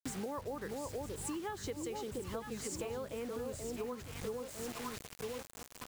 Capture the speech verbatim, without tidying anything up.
More orders. More orders. See how ShipStation can help you scale and boost your your